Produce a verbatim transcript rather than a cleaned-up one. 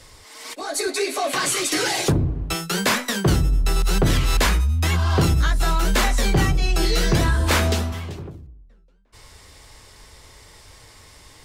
One, two, three, four, five, six, do it.